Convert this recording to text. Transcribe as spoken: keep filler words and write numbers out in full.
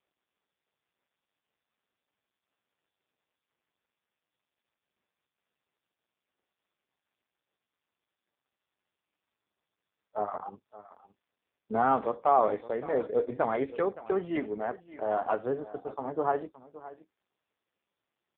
Ah, não, total, é isso aí mesmo. Eu- então, é isso que eu, que eu digo, né? É, às vezes as pessoas são muito radicais.